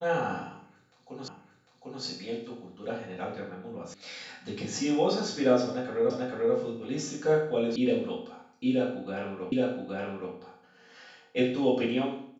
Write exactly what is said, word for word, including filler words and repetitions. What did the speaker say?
una- cono- conocimiento, cultura general, llamémoslo así, de que si vos aspiras a una carrera, una carrera futbolística, ¿cuál es ir a Europa? Ir a jugar a Europa, ir a jugar a Europa. En tu opinión,